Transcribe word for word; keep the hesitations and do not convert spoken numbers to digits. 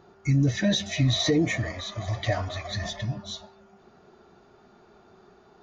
In the first few centuries of the town's existence.